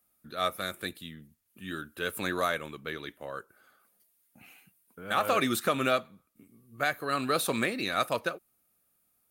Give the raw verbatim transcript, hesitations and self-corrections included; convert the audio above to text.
I, th- I think you you're definitely right on the Bayley part. Uh, I thought he was coming up back around WrestleMania. I thought that